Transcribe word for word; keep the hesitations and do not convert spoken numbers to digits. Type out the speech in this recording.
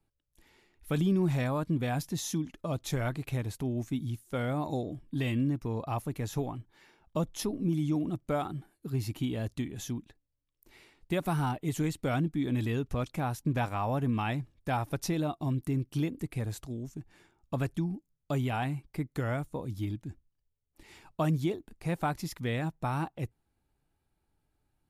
For lige nu hærger den værste sult- og tørkekatastrofe i fyrre år landene på Afrikas Horn, og to millioner børn risikerer at dø af sult. Derfor har S O S Børnebyerne lavet podcasten Hvad rager det mig?, der fortæller om den glemte katastrofe, og hvad du og jeg kan gøre for at hjælpe. Og en hjælp kan faktisk være bare at